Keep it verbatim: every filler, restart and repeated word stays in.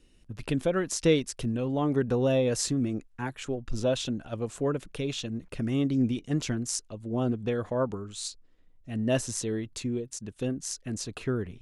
The Confederate States can no longer delay assuming actual possession of a fortification commanding the entrance of one of their harbors and necessary to its defense and security.